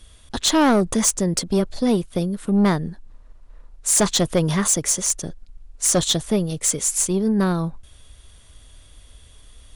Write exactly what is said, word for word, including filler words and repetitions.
a child destined to be a plaything for men. Such a thing has existed. Such a thing exists even now.